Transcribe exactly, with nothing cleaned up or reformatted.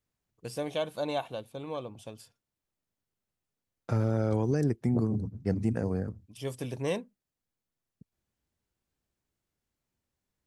بس انا مش عارف انهي احلى، الفيلم ولا المسلسل. آه والله الاتنين جم- جامدين قوي يعني. انت شفت الاتنين؟